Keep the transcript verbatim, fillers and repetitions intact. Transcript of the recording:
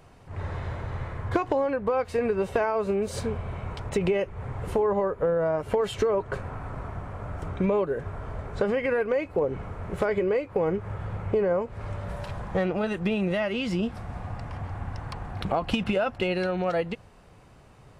couple hundred bucks into the thousands to get four or uh, four stroke motor. So I figured I'd make one. If I can make one, you know, and with it being that easy, I'll keep you updated on what I do.